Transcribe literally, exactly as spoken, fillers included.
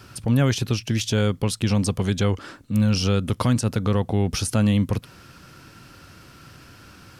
Wspomniałeś się, to rzeczywiście polski rząd zapowiedział, że do końca tego roku przestanie import